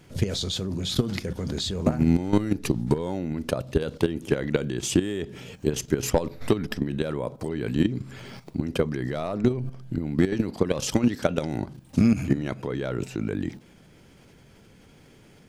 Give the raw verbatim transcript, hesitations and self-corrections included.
festa, o senhor gostou do que aconteceu lá? Muito bom, muito até tenho que agradecer esse pessoal todo que me deram o apoio ali. Muito obrigado e um beijo no coração de cada um hum. que me apoiaram tudo ali.